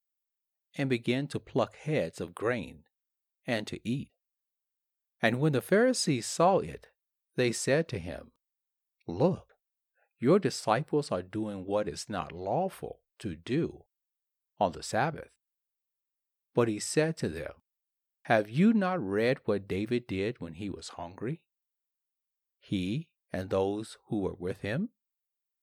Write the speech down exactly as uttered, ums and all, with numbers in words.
and began to pluck heads of grain, and to eat. And when the Pharisees saw it, they said to him, Look, your disciples are doing what is not lawful to do on the Sabbath. But he said to them, Have you not read what David did when he was hungry? He and those who were with him,